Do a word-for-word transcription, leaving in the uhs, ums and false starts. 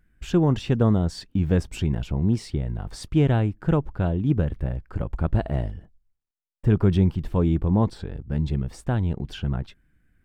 Przyłącz się do nas i wesprzyj naszą misję na wspieraj kropka liberte kropka p l. Tylko dzięki Twojej pomocy będziemy w stanie utrzymać